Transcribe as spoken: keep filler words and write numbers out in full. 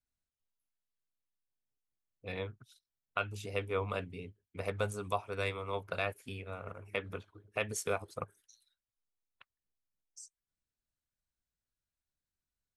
فاهم؟ محدش يحب يعوم قلبي، بحب انزل البحر دايما وافضل قاعد فيه. بحب بحب السباحة بصراحة.